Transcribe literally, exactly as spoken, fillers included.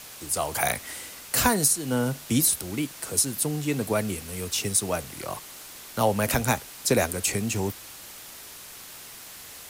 召开，看似呢彼此独立，可是中间的关联呢又千丝万缕哦。那我们来看看这两个全球